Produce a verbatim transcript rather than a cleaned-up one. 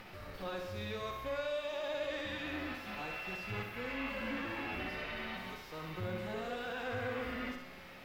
I see your face, I kiss your fingers, the sunburned hands